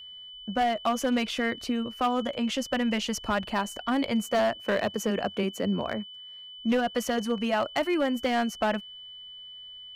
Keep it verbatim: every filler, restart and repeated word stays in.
But also make sure to follow the Anxious But Ambitious podcast on Insta for episode updates and more. New episodes will be out every Wednesday on Spotify.